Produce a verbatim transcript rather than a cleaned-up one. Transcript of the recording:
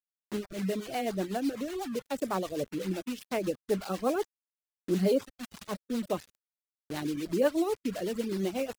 البني ادم لما بيغلط بيتحاسب على غلطه، لان مفيش حاجه بتبقى غلط ونهايتها هتكون صح. يعني اللي بيغلط يبقى لازم النهايه